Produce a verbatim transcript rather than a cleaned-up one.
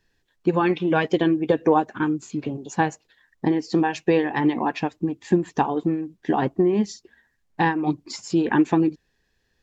die wollen die Leute dann wieder dort ansiedeln. Das heißt, wenn jetzt zum Beispiel eine Ortschaft mit fünftausend Leuten ist ähm, und sie anfangen,